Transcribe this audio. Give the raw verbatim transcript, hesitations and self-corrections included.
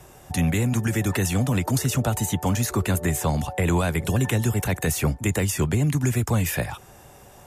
D'une B M W d'occasion dans les concessions participantes jusqu'au quinze décembre. L O A avec droit légal de rétractation. Détails sur b m w point f r.